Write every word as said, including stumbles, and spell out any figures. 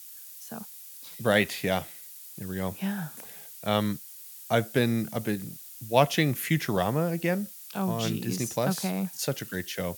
So. Right. Yeah. There we go. Yeah. Um, I've been I've been watching Futurama again oh, on geez. Disney Plus. Okay. It's such a great show.